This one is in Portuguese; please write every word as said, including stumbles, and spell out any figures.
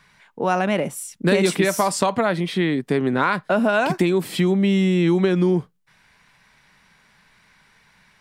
ou ela merece. Não, é e eu queria falar só pra gente terminar, uh-huh. que tem o filme O Menu.